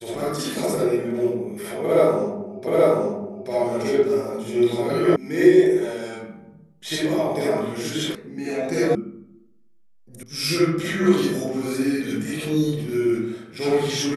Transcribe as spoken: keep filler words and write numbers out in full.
Ils sont actifs, hein, ça mais bon, enfin voilà, on, voilà, on parle d'un club d'une autre envergure. Mais, euh, je sais pas, en termes de jeu, mais en termes de jeu pur qui est proposé, de technique, de gens qui jouent